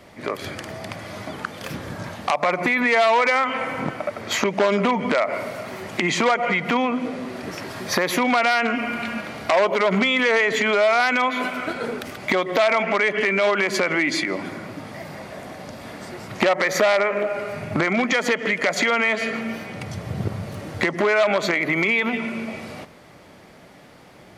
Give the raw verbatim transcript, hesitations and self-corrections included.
A partir de ahora, su conducta y su actitud se sumarán a otros miles de ciudadanos que optaron por este noble servicio, que a pesar de muchas explicaciones que podamos esgrimir,